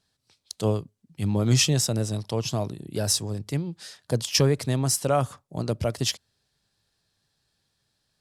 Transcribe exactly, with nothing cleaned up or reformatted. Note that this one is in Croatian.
To je moje mišljenje, sad ne znam točno, ali ja se vodim tim. Kad čovjek nema strah, onda praktički